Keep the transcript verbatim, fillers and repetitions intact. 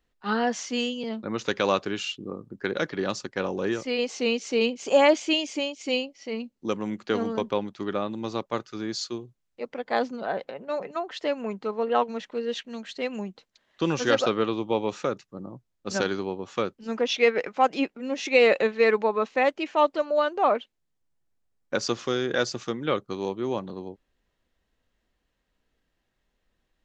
Ah, sim. Lembras-te daquela atriz, de, de cri- a criança, que era a Leia? Sim, sim, sim. Sim, é, sim, sim, sim, sim. Lembro-me que teve um Eu, papel muito grande, mas à parte disso, eu por acaso não, ah, não, não gostei muito. Houve ali algumas coisas que não gostei muito. tu não Mas chegaste a agora. ver o do Boba Fett, pois não? A Não, série do Boba Fett. nunca cheguei a ver. fal- e Não cheguei a ver o Boba Fett e falta-me o Andor. Essa foi, essa foi melhor que a do Obi-Wan. a do Boba-